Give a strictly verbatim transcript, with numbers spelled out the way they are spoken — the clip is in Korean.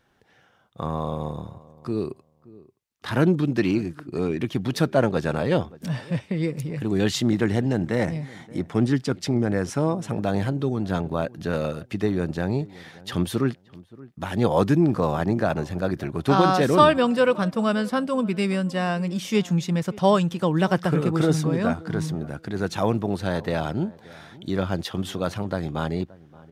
어, 그 다른 분들이 그 이렇게 묻혔다는 거잖아요. 예, 예. 그리고 열심히 일을 했는데 예. 이 본질적 측면에서 상당히 한동훈 장관, 저 비대위원장이 점수를 많이 얻은 거 아닌가 하는 생각이 들고, 두 번째로는 아, 설 명절을 관통하면서 한동훈 비대위원장은 이슈의 중심에서 더 인기가 올라갔다 그렇게 그, 보시는 그렇습니다. 거예요? 그렇습니다. 음. 그래서 자원봉사에 대한 이러한 점수가 상당히 많이